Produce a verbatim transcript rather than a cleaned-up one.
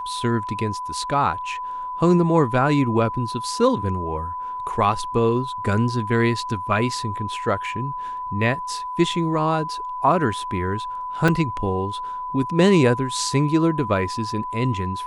served against the Scotch, hung the more valued weapons of sylvan war: crossbows, guns of various device and construction, nets, fishing rods, otter spears, hunting poles, with many other singular devices and engines